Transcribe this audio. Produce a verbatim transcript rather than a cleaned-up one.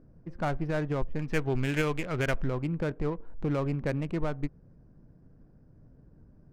काफ़ी सारे जो ऑप्शन है वो मिल रहे होंगे। अगर आप लॉगिन करते हो तो लॉगिन करने के बाद भी